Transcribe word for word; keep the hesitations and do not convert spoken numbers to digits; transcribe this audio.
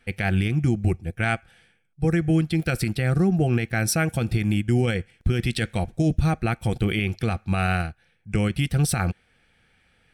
ในการเลี้ยงดูบุตรนะครับบริบูรณ์จึงตัดสินใจร่วมวงในการสร้างคอนเทนต์นี้ด้วยเพื่อที่จะกอบกู้ภาพลักษณ์ของตัวเองกลับมาโดยที่ทั้งสาม